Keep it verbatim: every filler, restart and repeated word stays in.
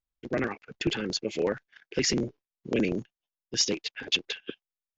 runner-up two times before placing winning the state pageant.